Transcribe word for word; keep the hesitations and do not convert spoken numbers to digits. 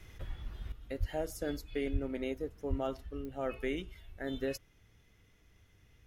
It has since been nominated for multiple Harvey and Destiny